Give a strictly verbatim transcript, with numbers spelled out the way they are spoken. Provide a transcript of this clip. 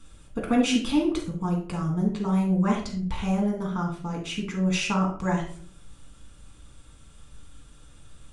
But when she came to the white garment lying wet and pale in the half-light, she drew a sharp breath.